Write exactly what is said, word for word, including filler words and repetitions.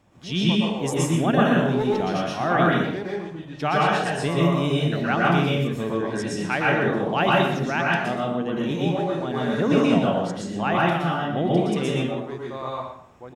G is the one and only Josh Ari. Josh has been in and around the game for poker his entire life. He's racked up more than eight point one million dollars in lifetime multi-table